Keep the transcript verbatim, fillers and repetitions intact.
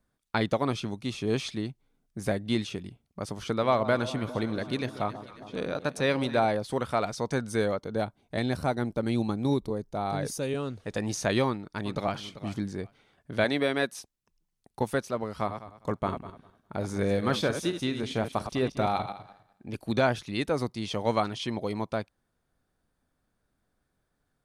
היתרון השיווקי שיש לי, זה הגיל שלי. בסופו של דבר, הרבה אנשים יכולים להגיד לך שאתה צעיר מדי, אסור לך לעשות את זה, או אתה יודע, אין לך גם את המיומנות או את הניסיון, את הניסיון הנדרש בשביל זה. ואני באמת קופץ לבריכה כל פעם. אז מה שעשיתי זה שהפכתי את הנקודה השלילית הזאת, שרוב האנשים רואים אותה